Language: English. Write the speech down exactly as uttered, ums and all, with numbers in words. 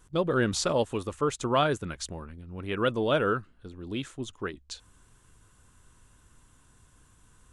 Melbury himself was the first to rise the next morning, and when he had read the letter, his relief was great.